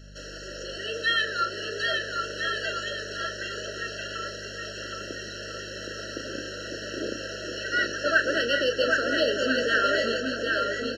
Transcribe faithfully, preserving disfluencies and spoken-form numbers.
Các bạn có thể nghe thấy tiếng sóng biển trên mặt đảo này.